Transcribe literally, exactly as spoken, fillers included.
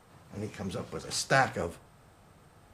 And he comes up with a stack of